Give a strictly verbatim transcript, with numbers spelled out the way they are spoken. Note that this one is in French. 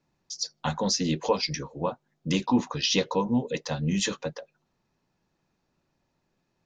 Un conseiller proche du roi découvre que Giacomo est un usurpateur.